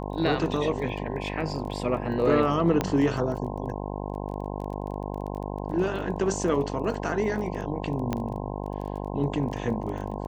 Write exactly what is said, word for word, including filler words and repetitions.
لا مش, مش مش حاسس بصراحه انه عملت فضيحه بقى في الدنيا. لا انت بس لو اتفرجت عليه يعني ممكن ممكن تحبه يعني.